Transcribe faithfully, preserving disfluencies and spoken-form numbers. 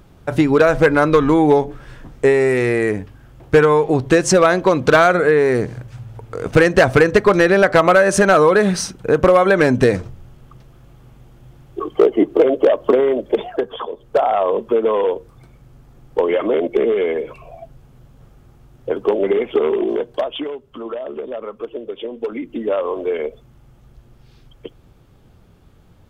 La figura de Fernando Lugo, eh, pero usted se va a encontrar eh, frente a frente con él en la Cámara de Senadores, eh, probablemente. No sé si frente a frente, costado, pero obviamente el Congreso es un espacio plural de la representación política donde